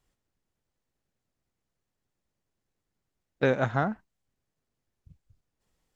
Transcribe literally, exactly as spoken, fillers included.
Eh, ajá.